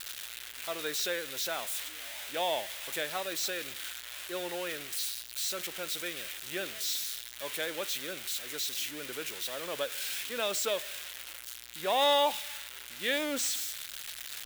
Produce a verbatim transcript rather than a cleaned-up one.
How do they say it in the South? Y'all. Okay, how do they say it in Illinois and central Pennsylvania? Yins. Okay, what's yins? I guess it's you individuals. I don't know, but, you know, so y'all, yous,